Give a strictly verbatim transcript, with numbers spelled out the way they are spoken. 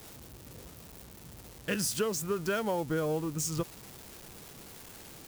It's just the demo build. This is a